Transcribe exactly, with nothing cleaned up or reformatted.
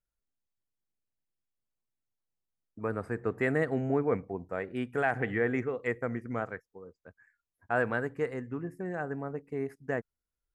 Bueno, sí, tú tienes un muy buen punto ahí. Y claro, yo elijo esta misma respuesta. Además de que el dulce, además de que es de allá,